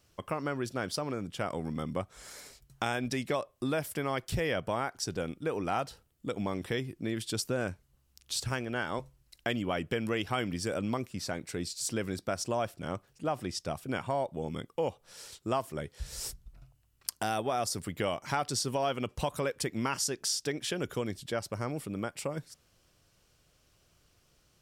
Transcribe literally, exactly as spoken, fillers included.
I can't remember his name. Someone in the chat will remember. And he got left in IKEA by accident. Little lad, little monkey, and he was just there, just hanging out. Anyway, been rehomed. He's at a monkey sanctuary. He's just living his best life now. Lovely stuff, isn't it? Heartwarming. Oh, lovely. Uh, what else have we got? How to survive an apocalyptic mass extinction, according to Jasper Hamill from the Metro.